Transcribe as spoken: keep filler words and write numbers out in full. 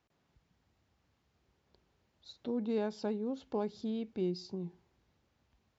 студия союз плохие песни